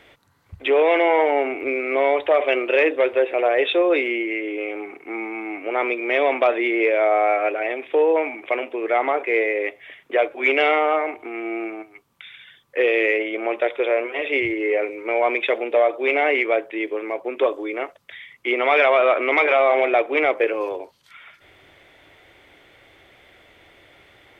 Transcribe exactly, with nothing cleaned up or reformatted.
Jo no, no estava fent res, vaig deixar l'ESO i un amic meu em va dir a la Enfo, fan un programa que hi ha cuina eh, i moltes coses més i el meu amic s'apuntava a cuina i vaig dir, doncs m'apunto a cuina. I no m'agradava no m'agradava molt la cuina, però...